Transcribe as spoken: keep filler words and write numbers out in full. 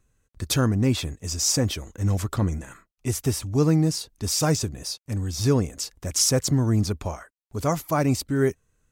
Determination is essential in overcoming them. It's this willingness, decisiveness, and resilience that sets Marines apart. With our fighting spirit,